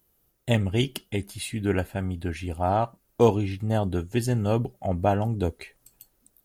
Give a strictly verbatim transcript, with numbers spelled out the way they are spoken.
Aymeric est issu de la famille de Girard, originaire de Vezenobre en Bas-Languedoc.